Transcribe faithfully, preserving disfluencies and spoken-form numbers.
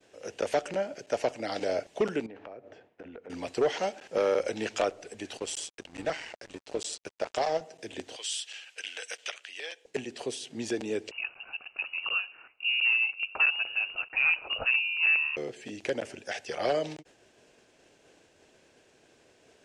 اتفقنا اتفقنا على كل النقاط المطروحة، النقاط اللي تخص المنح، اللي تخص التقاعد، اللي تخص الترقيات، اللي تخص ميزانيات في كنف الاحترام.